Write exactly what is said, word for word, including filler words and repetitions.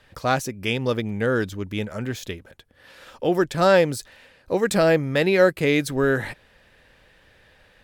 Classic game-loving nerds would be an understatement. Over times, over time, many arcades were